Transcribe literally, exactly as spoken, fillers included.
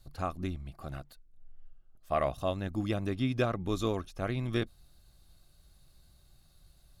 تقدیم می کند. فراخوان گویندگی در بزرگترین وب